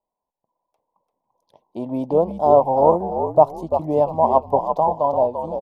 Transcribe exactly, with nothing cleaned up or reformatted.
Il lui donne un rôle particulièrement important dans la vie